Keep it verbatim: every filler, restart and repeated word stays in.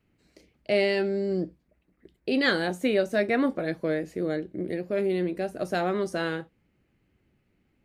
Eh, y nada, sí, o sea, quedamos para el jueves igual. El jueves viene a mi casa, o sea, vamos a...